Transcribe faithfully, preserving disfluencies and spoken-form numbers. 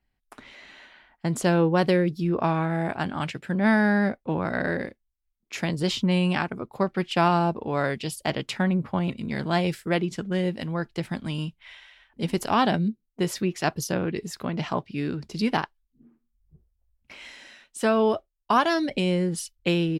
And so whether you are an entrepreneur or transitioning out of a corporate job or just at a turning point in your life, ready to live and work differently, if it's autumn, this week's episode is going to help you to do that. So autumn is a